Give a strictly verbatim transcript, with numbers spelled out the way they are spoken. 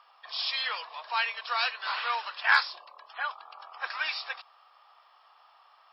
It's S.H.I.E.L.D. while fighting a dragon in the middle of a castle. Hell, at least the